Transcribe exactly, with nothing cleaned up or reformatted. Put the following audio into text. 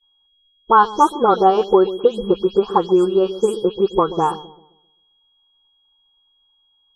পাছত লদায়ে প্ৰত্যেক ভেটিতে সাজি উলিয়াইছিল এটি পৰ্দা।